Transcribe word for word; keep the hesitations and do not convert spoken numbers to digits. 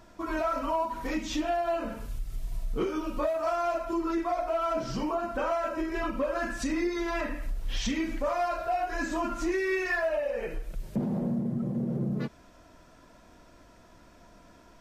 de la loc de cer, împăratul îi va da jumătate de împărăție și fata de soție.